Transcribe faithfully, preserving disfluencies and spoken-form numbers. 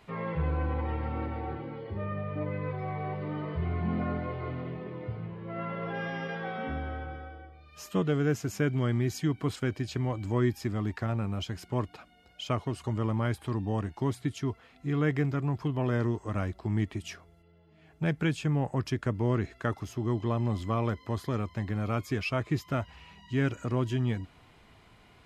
sto devedeset sedmu emisiju posvetit ćemo dvojici velikana našeg sporta, šahovskom velemajstoru Bori Kostiću i legendarnom fudbaleru Rajku Mitiću. Najpre ćemo o Čika Bori, kako su ga uglavnom zvale posleratne generacije šahista, jer rođen je